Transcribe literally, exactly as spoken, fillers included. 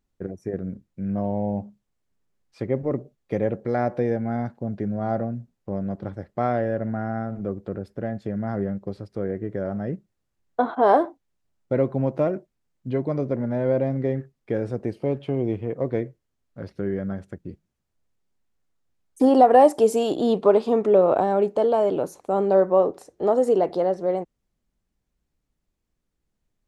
Es decir, no, sé que por querer plata y demás continuaron con otras de Spider-Man, Doctor Strange y demás, habían cosas todavía que quedaban ahí. Ajá. Pero como tal, yo cuando terminé de ver Endgame quedé satisfecho y dije, ok, estoy bien hasta aquí. Sí, la verdad es que sí. Y por ejemplo, ahorita la de los Thunderbolts, no sé si la quieras ver en...